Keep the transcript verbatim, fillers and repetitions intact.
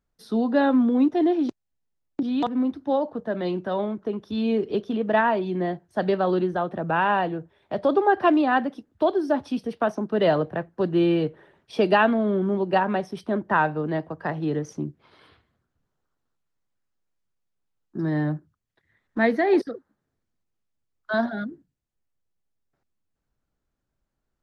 suga muita energia e sobe muito pouco também. Então tem que equilibrar aí, né? Saber valorizar o trabalho. É toda uma caminhada que todos os artistas passam por ela para poder chegar num, num lugar mais sustentável, né? Com a carreira, assim. É. Mas é isso. Aham.